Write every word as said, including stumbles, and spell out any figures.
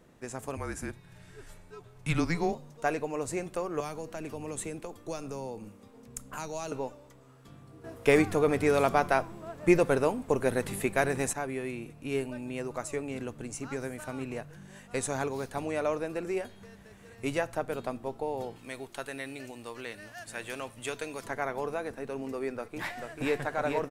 de esa forma de ser. Y lo digo tal y como lo siento, lo hago tal y como lo siento. Cuando hago algo que he visto que he metido la pata, pido perdón, porque rectificar es de sabio y, y en mi educación y en los principios de mi familia eso es algo que está muy a la orden del día y ya está, pero tampoco me gusta tener ningún doblez, ¿no? O sea, yo, no, yo tengo esta cara gorda que está ahí todo el mundo viendo aquí y esta cara gorda